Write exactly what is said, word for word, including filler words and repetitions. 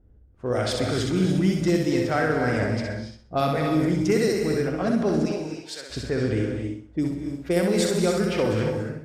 for us because we redid the entire land, um, and we redid it with an unbelievable sensitivity to families with younger children,